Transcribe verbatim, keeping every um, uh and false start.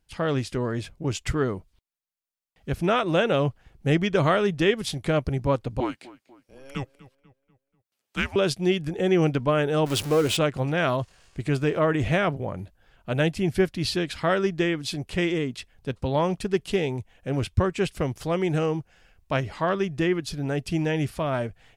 Harley stories was true. If not Leno, maybe the Harley-Davidson company bought the bike. No. They have less need than anyone to buy an Elvis motorcycle now because they already have one. A nineteen fifty-six Harley-Davidson K H that belonged to the King and was purchased from Fleming Home by Harley-Davidson in nineteen ninety-five